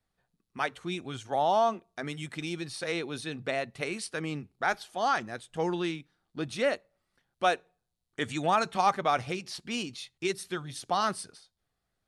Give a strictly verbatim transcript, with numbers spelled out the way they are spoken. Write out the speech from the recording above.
my tweet was wrong. I mean, you could even say it was in bad taste. I mean, that's fine. That's totally legit. But if you want to talk about hate speech, it's the responses.